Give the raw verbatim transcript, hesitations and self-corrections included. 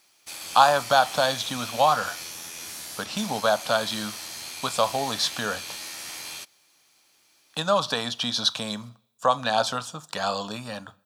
I have baptized you with water, but he will baptize you with the Holy Spirit." In those days Jesus came from Nazareth of Galilee and